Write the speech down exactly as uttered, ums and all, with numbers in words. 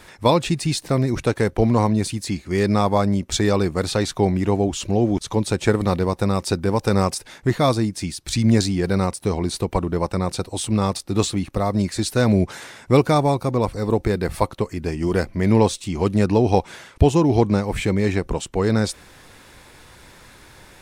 Válčící strany už také po mnoha měsících vyjednávání přijali Versajskou mírovou smlouvu z konce června devatenáct set devatenáct, vycházející z příměří jedenáctého listopadu devatenáct set osmnáct do svých právních systémů. Velká válka byla v Evropě de facto i de jure minulostí hodně dlouho. Pozoruhodné ovšem je, že pro Spojené